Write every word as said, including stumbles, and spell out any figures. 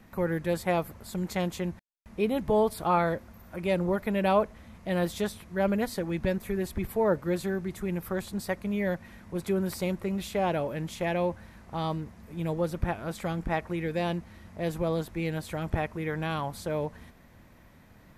recorder does have some tension. eight-inch bolts are, again, working it out, and it's just reminiscent. We've been through this before. Grizzer, between the first and second year, was doing the same thing to Shadow, and Shadow, um, you know, was a, pa- a strong pack leader then, as well as being a strong pack leader now. So